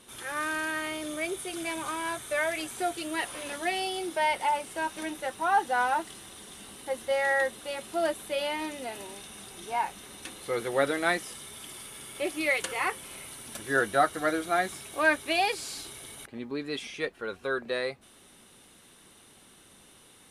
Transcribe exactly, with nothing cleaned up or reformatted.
I'm rinsing them off. They're already soaking wet from the rain, but I still have to rinse their paws off because they're they're full of sand and yuck. So is the weather nice? If you're a duck. If you're a duck, the weather's nice? Or a fish. Can you believe this shit for the third day?